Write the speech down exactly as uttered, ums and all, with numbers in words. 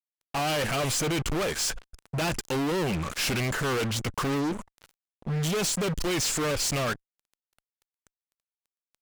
I have said it twice. That alone should encourage the crew. Just the place for a snark.